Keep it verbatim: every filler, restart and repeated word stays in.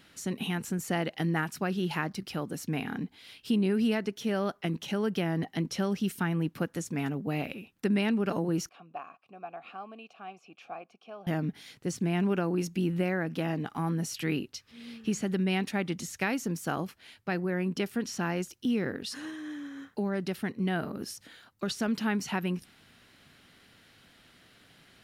Hansen said, and that's why he had to kill this man. He knew he had to kill and kill again until he finally put this man away. The man would always come back. No matter how many times he tried to kill him, this man would always be there again on the street. Mm. He said the man tried to disguise himself by wearing different sized ears or a different nose, or sometimes having